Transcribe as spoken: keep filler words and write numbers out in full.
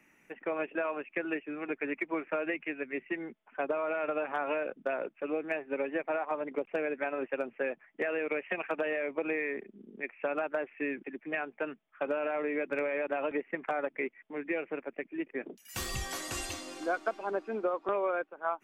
چې کوم اصلاح مشکل دی چې زموږ د کجکي په ولسوالۍ کې د بیسیم خډه ولاړه ده، هغه د څلور میاشتې د روژې پراخه باندې ګل شوې ده، بیا نه ده چلن شوې. یا د یو روشن خډه یا یو بلې اتصالات داسې فلپیني انتن خډه راوړي یا د هغه بیسیم په اړه کوي. موږ ډېر سره په تکلیف یو. دا قطعا د کونړ ولایت څخه